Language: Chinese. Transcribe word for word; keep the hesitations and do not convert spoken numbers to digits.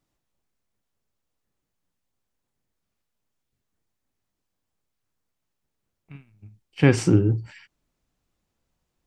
确实，